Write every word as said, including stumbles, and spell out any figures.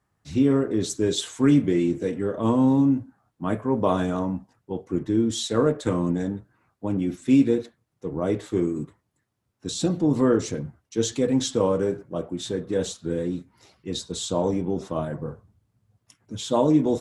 Here is this freebie that your own microbiome will produce serotonin when you feed it the right food. The simple version, just getting started, like we said yesterday, is the soluble fiber. The soluble